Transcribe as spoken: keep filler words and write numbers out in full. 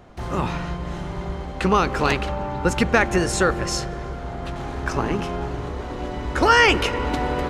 Oh. Come on, Clank. Let's get back to the surface. Clank? Clank!